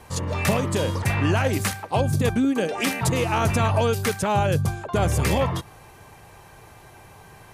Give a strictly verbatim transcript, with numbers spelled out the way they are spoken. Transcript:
Heute live auf der Bühne im Theater Olpetal das Rock